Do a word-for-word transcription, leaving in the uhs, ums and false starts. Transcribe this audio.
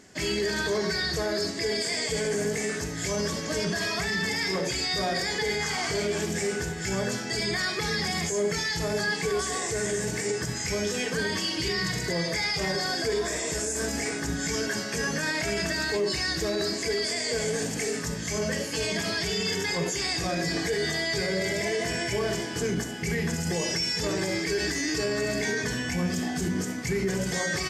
One, two, three, four, five, six, seven, eight. One, two, three, and one.